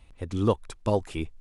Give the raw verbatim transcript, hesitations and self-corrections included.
It looked bulky